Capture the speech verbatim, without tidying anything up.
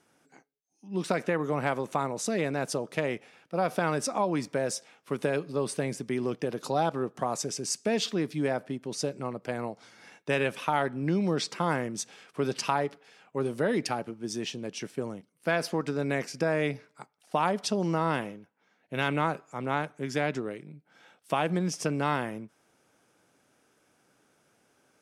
looks like they were going to have a final say, and that's okay. But I found it's always best for th- those things to be looked at a collaborative process, especially if you have people sitting on a panel that have hired numerous times for the type or the very type of position that you're filling. Fast forward to the next day, five till nine, and I'm not I'm not exaggerating. Five minutes to nine,